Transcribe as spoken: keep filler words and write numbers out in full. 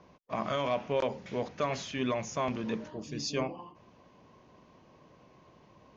à un rapport portant sur l'ensemble des professions